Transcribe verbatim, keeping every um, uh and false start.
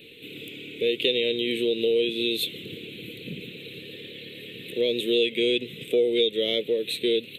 make any unusual noises. Runs really good. Four-wheel drive works good.